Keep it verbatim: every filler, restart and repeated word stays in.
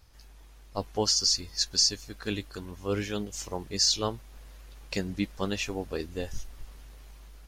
Apostasy, specifically conversion from Islam, can be punishable by death.